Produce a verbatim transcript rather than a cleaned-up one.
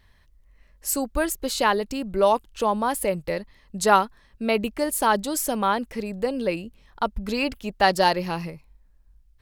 Super speciality block trauma centre ਜਾਂ medical ਸਾਜ਼ੋ ਸਮਾਨ ਖਰੀਦਣ ਲਈ ਅਪਗ੍ਰੇਡ ਕੀਤਾ ਜਾ ਰਿਹਾ ਹੈ।